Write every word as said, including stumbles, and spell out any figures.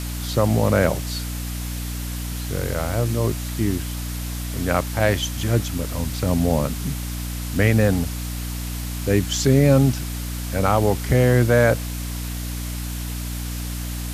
someone else. Say, I have no excuse when I pass judgment on someone, meaning they've sinned, and I will carry that